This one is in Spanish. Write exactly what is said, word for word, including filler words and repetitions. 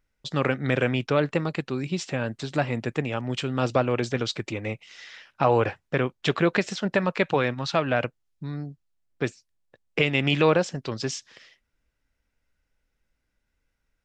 No, re- me remito al tema que tú dijiste antes, la gente tenía muchos más valores de los que tiene ahora, pero yo creo que este es un tema que podemos hablar, mm, pues, en mil horas, entonces